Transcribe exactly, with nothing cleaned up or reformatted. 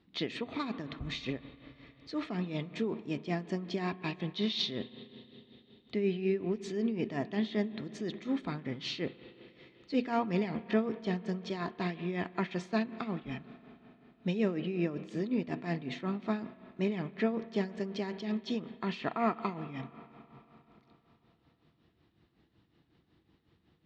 指数化的同时，租房援助也将增加百分之十。对于无子女的单身独自租房人士，最高每两周将增加大约二十三澳元；没有育有子女的伴侣双方，每两周将增加将近二十二澳元。